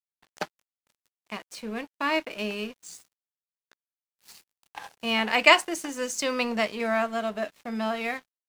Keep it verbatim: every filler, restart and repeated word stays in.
at two and five eighths. And I guess this is assuming that you're a little bit familiar